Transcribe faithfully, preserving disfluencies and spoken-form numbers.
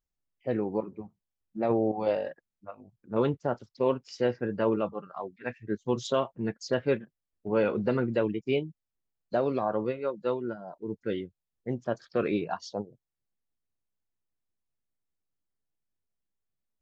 حلو برضو. لو لو لو انت هتختار تسافر دولة بره، او جالك الفرصة انك تسافر وقدامك دولتين، دولة عربية ودولة أوروبية، انت هتختار ايه احسن لك؟